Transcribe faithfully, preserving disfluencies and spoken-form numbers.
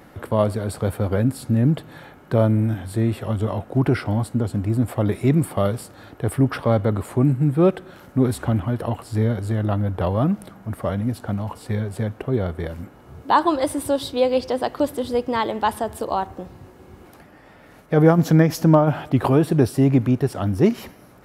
quasi als Referenz nimmt, dann sehe ich also auch gute Chancen, dass in diesem Falle ebenfalls der Flugschreiber gefunden wird. Nur es kann halt auch sehr, sehr lange dauern und vor allen Dingen es kann auch sehr, sehr teuer werden. Warum ist es so schwierig, das akustische Signal im Wasser zu orten? Ja, wir haben zunächst einmal die Größe des Seegebietes an sich.